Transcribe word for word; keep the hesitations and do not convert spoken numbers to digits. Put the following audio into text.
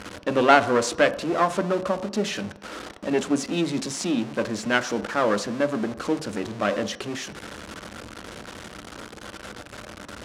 In the latter respect he offered no competition, and it was easy to see that his natural powers had never been cultivated by education.